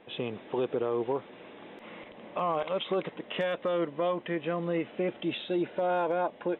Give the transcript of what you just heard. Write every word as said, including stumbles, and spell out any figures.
Machine flip it over. Alright, let's look at the cathode voltage on the fifty C five output